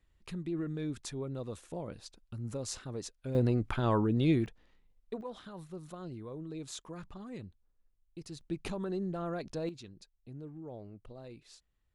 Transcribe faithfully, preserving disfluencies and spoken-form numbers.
can be removed to another forest and thus have its earning power renewed, it will have the value only of scrap iron. It has become an indirect agent in the wrong place.